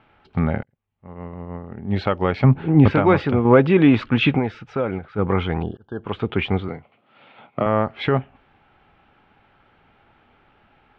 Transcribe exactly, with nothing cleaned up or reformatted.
Не согласен. Не согласен, что... выводили исключительно из социальных соображений. Это я просто точно знаю. А, все.